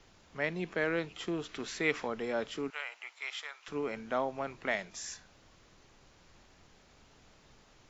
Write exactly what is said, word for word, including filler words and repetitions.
Many parents choose to save for their children's education through endowment plans.